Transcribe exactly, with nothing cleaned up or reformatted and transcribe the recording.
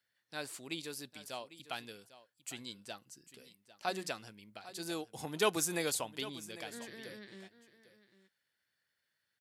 那福利就是比照一般的军营这样子，对，他就讲得很明白，就是我们就不是那个爽兵营的感觉，对。